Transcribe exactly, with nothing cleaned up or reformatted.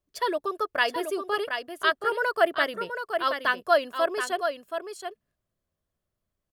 ଇଚ୍ଛା ଲୋକଙ୍କ ପ୍ରାଇଭେସି ଉପରେ ଆକ୍ରମଣ କରିପାରିବେ ଆଉ ତାଙ୍କ ଇନଫର୍ମେସନ୍